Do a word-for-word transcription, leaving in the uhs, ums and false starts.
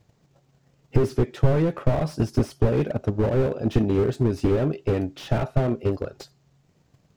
His Victoria Cross is displayed at the Royal Engineers Museum in Chatham, England.